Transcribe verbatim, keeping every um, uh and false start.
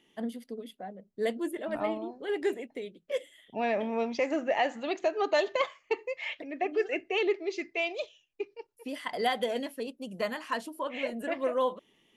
انا ما شفتهوش فعلا، لا الجزء الاولاني اه، ولا الجزء التاني. و- ومش عايزه أصد- اصدمك صدمه ثالثه ان ده الجزء الثالث مش التاني. في حق، لا ده انا فايتني، ده انا الحق اشوفه قبل ما ينزلوا بالرابع.